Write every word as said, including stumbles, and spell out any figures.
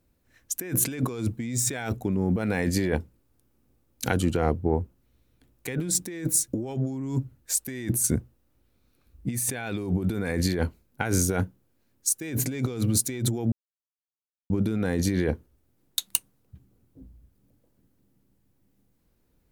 Steeti Lagos bụ isi akụ na ụba Naịjirịa. Ajụjụ abụọ. Kedu steeti ghọgburu steeti isi ala obodo Naịjirịa? Azịza: Steeti Lagos bụ steeti ghọgburu obodo Naịjirịa.